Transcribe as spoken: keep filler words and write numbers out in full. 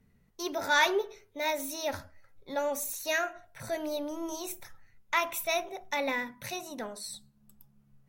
Ibrahim Nasir, l'ancien Premier ministre, accède à la présidence.